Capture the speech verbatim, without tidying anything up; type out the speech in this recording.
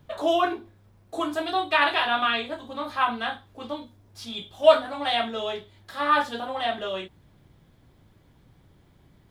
คุณคุณฉันไม่ต้องการหน้ากากอนามัยถ้าคุณต้องทำนะคุณต้องฉีดพ่นทั้งโรงแรมเลยฆ่าเชื้อทั้งโรงแรมเลย